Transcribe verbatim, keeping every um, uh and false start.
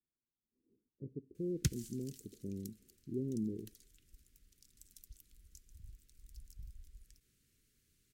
As a port and market town, Yarmouth